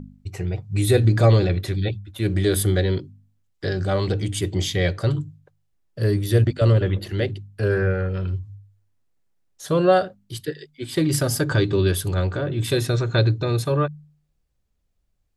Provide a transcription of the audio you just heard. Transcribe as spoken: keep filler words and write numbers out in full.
bitirmek. Güzel bir ganoyla bitirmek. Bitiyor biliyorsun benim e, ganom da üç yetmişe yakın. E, güzel bir ganoyla bitirmek. E, sonra işte yüksek lisansa kayıt oluyorsun kanka. Yüksek lisansa kaydıktan sonra